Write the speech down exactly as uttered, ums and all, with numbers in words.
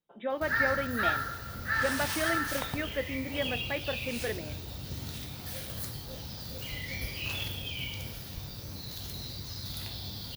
Jo el vaig veure immens i em va fer la impressió que tindríem espai per sempre més.